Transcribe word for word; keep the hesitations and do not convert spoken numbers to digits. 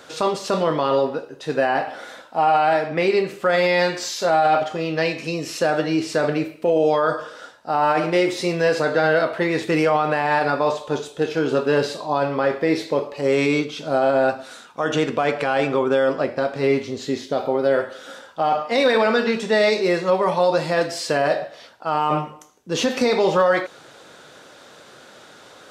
Some similar model to that. Uh, made in France uh, between nineteen seventy and seventy-four. Uh, you may have seen this. I've done a previous video on that, and I've also posted pictures of this on my Facebook page. Uh, R J the Bike Guy. You can go over there, like that page, and see stuff over there. Uh, anyway, what I'm going to do today is overhaul the headset. Um, the shift cables are already...